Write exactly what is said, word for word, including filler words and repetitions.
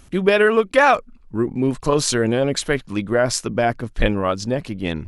You better look out. Root moved closer and unexpectedly grasped the back of Penrod's neck again.